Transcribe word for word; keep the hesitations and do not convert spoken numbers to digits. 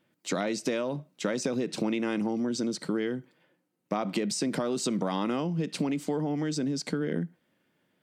Drysdale. Drysdale hit twenty-nine homers in his career. Bob Gibson. Carlos Zambrano hit twenty-four homers in his career.